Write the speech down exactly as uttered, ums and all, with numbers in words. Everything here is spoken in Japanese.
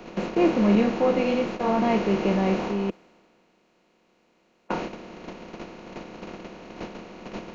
スペースも有効的に使わないといけないし、